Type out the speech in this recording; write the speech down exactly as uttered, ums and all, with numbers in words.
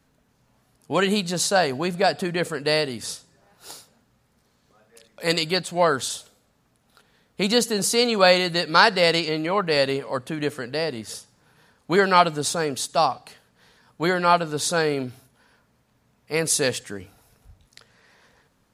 What did he just say? We've got two different daddies. And it gets worse. He just insinuated that my daddy and your daddy are two different daddies. We are not of the same stock. We are not of the same ancestry.